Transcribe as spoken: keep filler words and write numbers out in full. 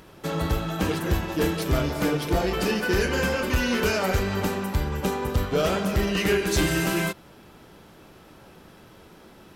Das Bettchen schleiche, schleicht sich immer wieder an, dann liegen sie